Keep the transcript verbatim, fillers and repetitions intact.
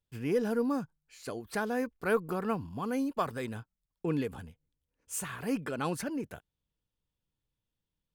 रेलहरूमा शौचालय प्रयोग गर्न मनै पर्दैन, उनले भने। साह्रै गनाउँछन् नि त।